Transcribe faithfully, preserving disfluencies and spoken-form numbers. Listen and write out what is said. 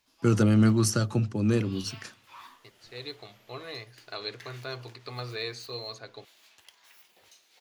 pero también me gusta componer música. ¿En serio compones? A ver, cuéntame un poquito más de eso, o sea, ¿cómo?